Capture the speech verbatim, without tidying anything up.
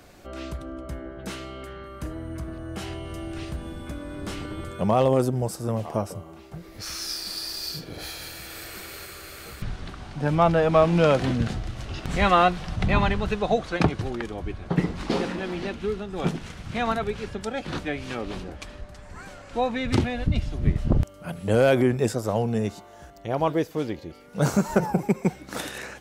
Normalerweise muss das immer passen. Der Mann, der immer am Nörgeln ist. Hermann, Hermann, ich muss immer hochzwängen vor hier, da bitte. Das ist nämlich nicht so, sondern Hermann, aber ich ist so berechtigt, der ich nörgeln will. Wo will ich mir das nicht so weh? Nörgeln ist das auch nicht. Hermann, bist vorsichtig.